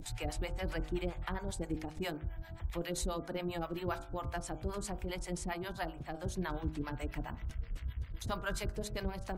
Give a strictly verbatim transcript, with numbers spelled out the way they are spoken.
que ás veces require anos de dedicación. Por eso o premio abriu as portas a todos aqueles ensaios realizados na última década. Son proxectos que non están